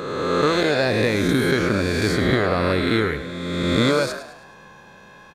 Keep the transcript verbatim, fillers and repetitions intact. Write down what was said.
Disappeared on Lake Erie. U S